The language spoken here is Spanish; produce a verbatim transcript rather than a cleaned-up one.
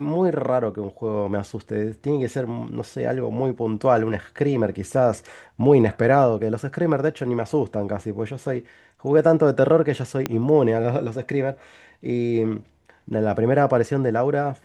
muy raro que un juego me asuste. Tiene que ser, no sé, algo muy puntual, un screamer quizás, muy inesperado, que los screamers de hecho ni me asustan casi, pues yo soy, jugué tanto de terror que ya soy inmune a los, los screamers. Y mm, la primera aparición de Laura